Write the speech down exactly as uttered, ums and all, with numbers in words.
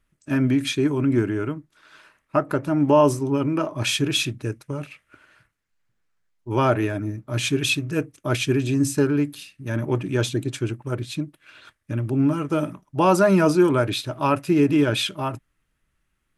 En büyük şeyi onu görüyorum. Hakikaten bazılarında aşırı şiddet var. Var yani aşırı şiddet, aşırı cinsellik yani o yaştaki çocuklar için. Yani bunlar da bazen yazıyorlar işte artı yedi yaş,